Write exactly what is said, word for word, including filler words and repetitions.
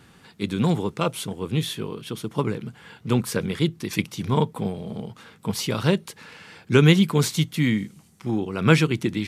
Et de nombreux papes sont revenus sur, sur ce problème. Donc ça mérite effectivement qu'on, qu'on s'y arrête. L'homélie constitue, pour la majorité des